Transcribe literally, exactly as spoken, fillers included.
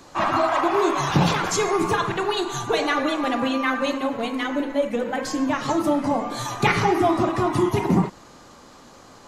Rooftop in the wind. When I win, when I win, I win, no win. I win, they good like she got hoes on call. Got hoes on call to come through, take a pro.